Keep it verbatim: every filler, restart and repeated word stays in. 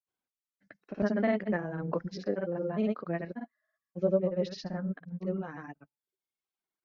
Façana tancada amb cornisa catalana i coberta a doble vessant en teula àrab.